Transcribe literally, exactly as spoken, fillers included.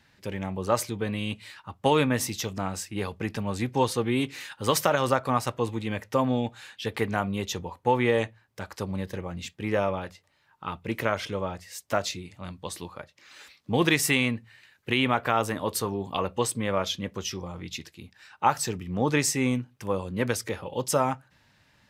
ktorý nám bol zasľúbený a povieme si, čo v nás jeho prítomnosť vypôsobí. A zo starého zákona sa pozbudíme k tomu, že keď nám niečo Boh povie, tak tomu netreba nič pridávať a prikrášľovať, stačí len poslúchať. Múdry syn prijíma kázeň otcovu, ale posmievač nepočúva výčitky. Ak chceš byť múdry syn tvojho nebeského otca,